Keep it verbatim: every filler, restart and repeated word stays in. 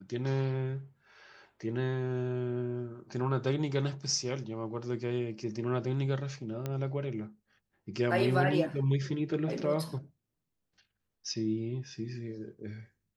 Tiene, tiene, tiene una técnica en especial. Yo me acuerdo que, hay- que tiene una técnica refinada la acuarela. Y queda Hay muy varias, bonito, muy finito en los hay muchas. trabajos. Sí, sí, sí. eh,